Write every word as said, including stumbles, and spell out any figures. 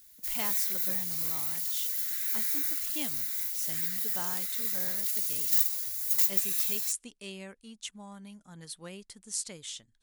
Past Laburnum Lodge, I think of him saying goodbye to her at the gate as he takes the air each morning on his way to the station.